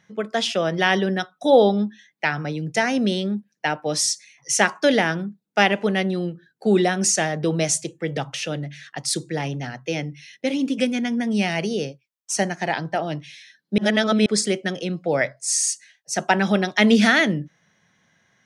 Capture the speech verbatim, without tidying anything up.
importasyon, lalo na kung tama yung timing, tapos sakto lang para punan yung kulang sa domestic production at supply natin. Pero hindi ganyan ang nangyari eh sa nakaraang taon. May nga nang puslit ng imports sa panahon ng anihan.